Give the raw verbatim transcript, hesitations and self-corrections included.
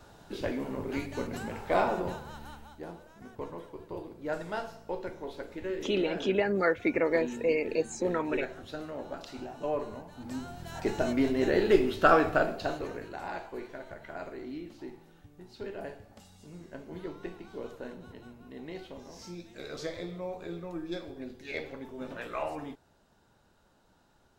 Desayuno rico en el mercado, ya me conozco todo. Y además, otra cosa, quiere... Cillian, Cillian Murphy creo que es, eh, es su nombre. El acusano vacilador, ¿no? Uh-huh. Que también era, él le gustaba estar echando relajo y jajaja, reírse. Eso era muy, muy auténtico hasta en, en, en eso, ¿no? Sí, o sea, él no, él no vivía con el tiempo, ni con el reloj, ni